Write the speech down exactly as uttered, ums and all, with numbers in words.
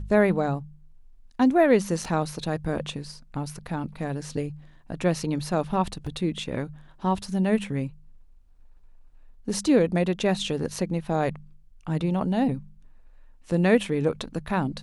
"Very well. And where is this house that I purchase?" asked the Count carelessly, addressing himself half to Petruchio, half to the notary. The steward made a gesture that signified, "I do not know." The notary looked at the Count,